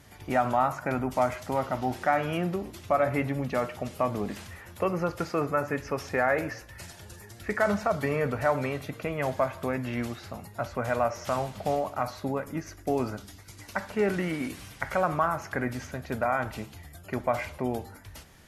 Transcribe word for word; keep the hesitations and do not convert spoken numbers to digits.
e a máscara do pastor acabou caindo para a rede mundial de computadores. Todas as pessoas nas redes sociais ficaram sabendo realmente quem é o pastor Edilson, a sua relação com a sua esposa. Aquele, aquela máscara de santidade que o pastor